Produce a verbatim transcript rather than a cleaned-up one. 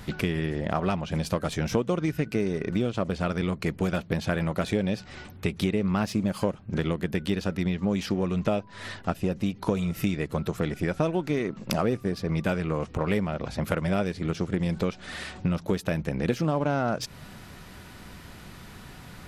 que hablamos en esta ocasión. Su autor dice que Dios, a pesar de lo que puedas pensar en ocasiones, te quiere más y mejor de lo que te quieres a ti mismo, y su voluntad hacia ti coincide con tu felicidad. Algo que a veces, en mitad de los problemas, las enfermedades y los sufrimientos, nos cuesta entender. Es una obra